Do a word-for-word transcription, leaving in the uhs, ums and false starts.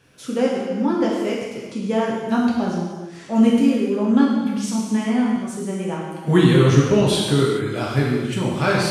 soulève moins d'affect qu'il y a vingt-trois ans. On était au lendemain du bicentenaire dans ces années-là. Oui, alors je pense que la Révolution reste